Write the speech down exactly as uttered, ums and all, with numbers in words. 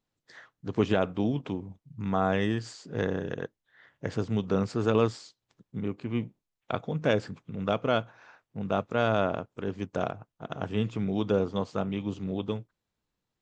depois de adulto, mas é, essas mudanças elas meio que acontecem, tipo, não dá para não dá para evitar. A a gente muda, os nossos amigos mudam,